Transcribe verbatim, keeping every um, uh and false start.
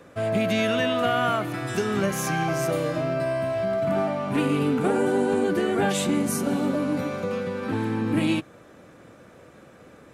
He dearly loved the lassies all. Green grow the rushes low.